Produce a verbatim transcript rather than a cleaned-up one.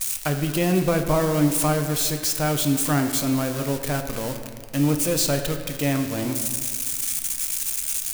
I began by borrowing five or six thousand francs on my little capital, and with this I took to gambling.